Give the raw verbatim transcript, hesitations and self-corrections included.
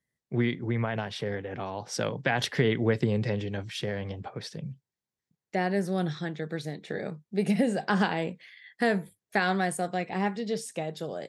we we might not share it at all. So batch create with the intention of sharing and posting. That is one hundred percent true, because I have found myself like I have to just schedule it.